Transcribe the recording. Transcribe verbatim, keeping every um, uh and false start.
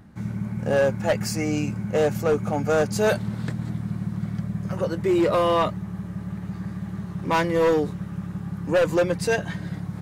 uh, Pexi airflow converter. I've got the B R manual rev limiter.